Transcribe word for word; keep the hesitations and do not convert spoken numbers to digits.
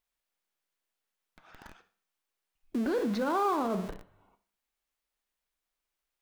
Good job!